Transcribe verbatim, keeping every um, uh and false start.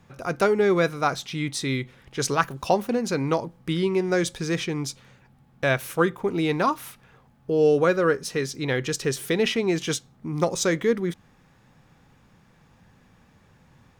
I don't know whether that's due to just lack of confidence and not being in those positions uh, frequently enough, or whether it's his, you know, just his finishing is just not so good. We've